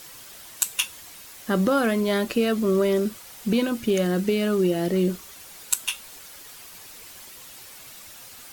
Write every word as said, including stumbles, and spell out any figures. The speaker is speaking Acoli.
Aboro nyang ki abungwen bino pyera abiro wiye aryo.